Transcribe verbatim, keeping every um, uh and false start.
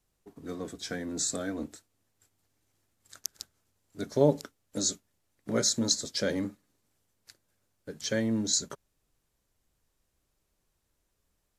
The other chime is silent. The clock is a Westminster chime. It chimes the